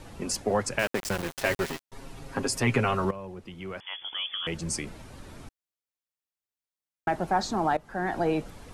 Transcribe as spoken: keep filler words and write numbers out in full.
in sports ethics and integrity, and has taken on a role with the U S agency. My professional life currently